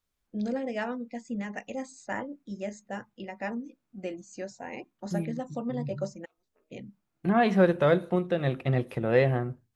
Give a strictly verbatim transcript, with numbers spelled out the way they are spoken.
No le agregaban casi nada, era sal y ya está. Y la carne, deliciosa, ¿eh? O sea que es Sí, la sí, forma en la que sí. cocinamos bien. No, y sobre todo el punto en el, en el que lo dejan.